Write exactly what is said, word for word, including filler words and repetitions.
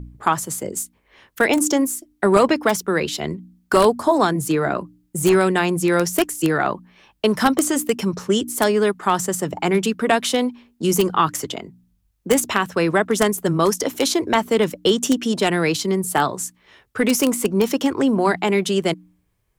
processes. For instance, aerobic respiration, Go colon zero, zero nine zero six zero, encompasses the complete cellular process of energy production using oxygen. This pathway represents the most efficient method of A T P generation in cells, producing significantly more energy than